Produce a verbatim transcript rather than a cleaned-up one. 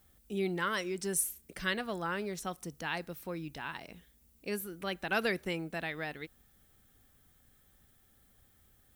You're not. You're just kind of allowing yourself to die before you die. It was like that other thing that I read.